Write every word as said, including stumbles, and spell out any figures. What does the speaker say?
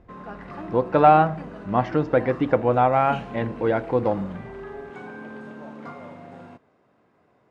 Dhokla, mushroom spaghetti carbonara, and oyakodon.